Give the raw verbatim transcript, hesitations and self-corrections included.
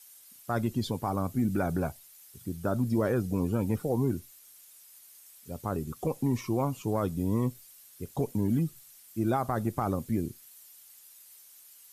Pas de question parlant pile blabla. Parce que Dadou D Y S gonjan gen formule. Il a parlé de contenu show, show a gagné et contenu li et là pas de parlant pile.